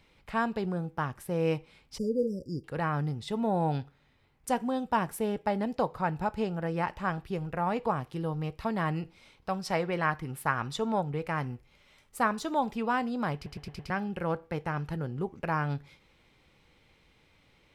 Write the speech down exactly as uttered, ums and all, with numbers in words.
ข้ามไปเมืองปากเซใช้เวลาอีกราวหนึ่งชั่วโมงจากเมืองปากเซไปน้ำตกคอนพระเพงระยะทางเพียงร้อยกว่ากิโลเมตรเท่านั้นต้องใช้เวลาถึงสามชั่วโมงด้วยกันสามชั่วโมงที่ว่านี้หมายถึงนั่งรถไปตามถนนลูกรัง